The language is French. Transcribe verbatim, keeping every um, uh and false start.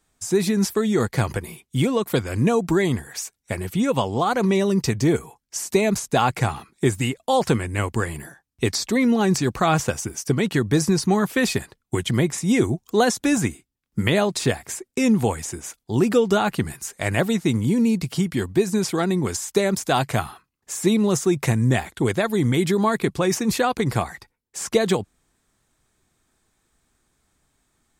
Decisions for your company. You look for the no-brainers. And if you have a lot of mailing to do, Stamps dot com is the ultimate no-brainer. It streamlines your processes to make your business more efficient, which makes you less busy. Mail checks, invoices, legal documents, and everything you need to keep your business running with Stamps dot com. Seamlessly connect with every major marketplace and shopping cart. Schedule